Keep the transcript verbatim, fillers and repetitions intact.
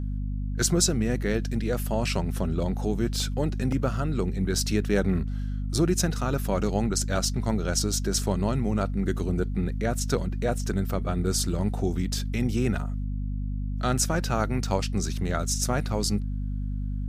Es müsse mehr Geld in die Erforschung von Long-Covid und in die Behandlung investiert werden, so die zentrale Forderung des ersten Kongresses des vor neun Monaten gegründeten Ärzte- und Ärztinnenverbandes Long-Covid in Jena. An zwei Tagen tauschten sich mehr als zweitausend